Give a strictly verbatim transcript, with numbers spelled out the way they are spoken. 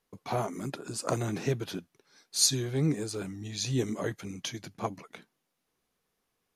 The apartment is uninhabited, serving as a museum open to the public.